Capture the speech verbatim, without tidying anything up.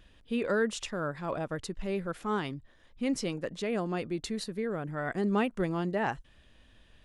He urged her, however, to pay her fine, hinting that jail might be too severe on her and might bring on death.